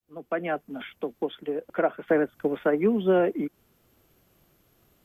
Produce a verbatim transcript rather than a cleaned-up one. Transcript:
Ну, понятно, что после краха Советского Союза и